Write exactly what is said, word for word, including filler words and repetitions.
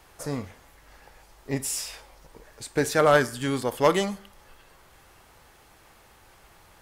thing. It's specialized use of logging.